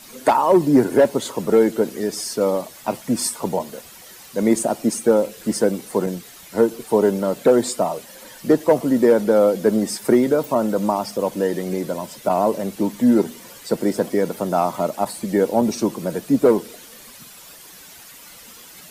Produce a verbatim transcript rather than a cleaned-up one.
taal die rappers gebruiken is uh, artiestgebonden. De meeste artiesten kiezen voor een, voor een uh, thuistaal. Dit concludeerde Denise Vrede van de masteropleiding Nederlandse Taal en Cultuur. Ze presenteerde vandaag haar afstudeeronderzoek met de titel